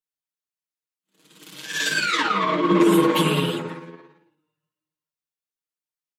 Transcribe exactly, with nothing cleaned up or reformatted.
New game.